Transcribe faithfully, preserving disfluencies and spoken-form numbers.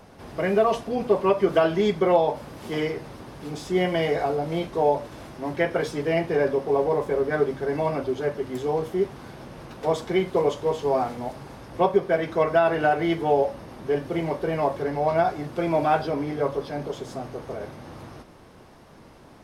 Prenderò spunto proprio dal libro che insieme all'amico nonché presidente del dopolavoro ferroviario di Cremona, Giuseppe Ghisolfi, ho scritto lo scorso anno, proprio per ricordare l'arrivo del primo treno a Cremona il primo maggio milleottocentosessantatré.